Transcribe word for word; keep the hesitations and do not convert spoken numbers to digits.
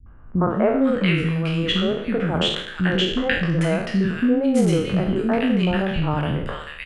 On every occasion when you approach the public, I detect in her including a look at the ugly modern part of it.